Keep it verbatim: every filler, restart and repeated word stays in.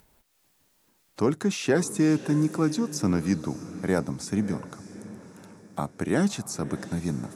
Только счастье это не кладется на виду рядом с ребенком, а прячется обыкновенно